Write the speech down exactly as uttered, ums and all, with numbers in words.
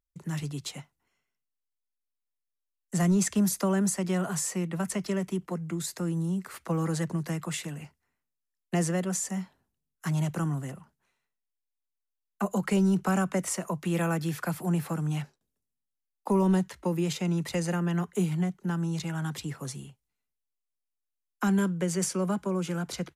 na řidiče. Za nízkým stolem seděl asi dvacetiletý poddůstojník v polorozepnuté košili. Nezvedl se, ani nepromluvil. O okenní parapet se opírala dívka v uniformě. Kulomet pověšený přes rameno ihned namířila na příchozí. Anna beze slova položila před